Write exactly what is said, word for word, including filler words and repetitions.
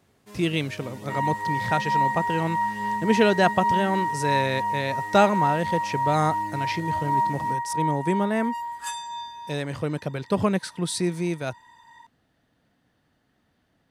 טירים של רמות תמיכה שיש לנו בפטריון. למי שלא יודע, פטריון זה אתר, מערכת שבה אנשים יכולים לתמוך ביוצרים אהובים עליהם, הם יכולים לקבל תוכן אקסקלוסיבי, וה...